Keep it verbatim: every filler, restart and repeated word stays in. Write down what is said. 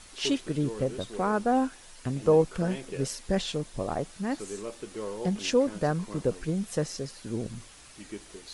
She greeted the father and daughter with special politeness and showed them to the princess's room.